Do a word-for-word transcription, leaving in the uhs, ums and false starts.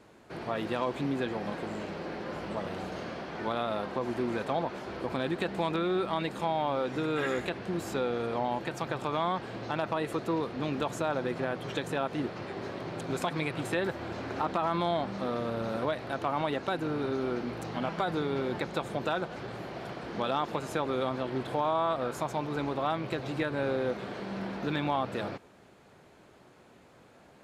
Voilà, il n'y aura aucune mise à jour. Donc euh, voilà, voilà à quoi vous devez vous attendre. Donc on a du quatre point deux, un écran de quatre pouces en quatre cent quatre-vingts, un appareil photo donc dorsal avec la touche d'accès rapide de cinq mégapixels. Apparemment, euh, ouais, apparemment il n'y a pas de, on n'a pas de capteur frontal. Voilà, un processeur de un virgule trois, cinq cent douze mégaoctets de RAM, quatre giga de, de mémoire interne.